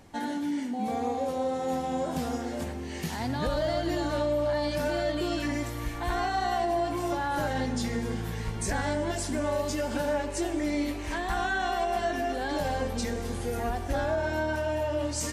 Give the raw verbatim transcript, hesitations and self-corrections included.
more. And all along I believed I would find you. Time has brought your heart to me. I have loved you for a thousand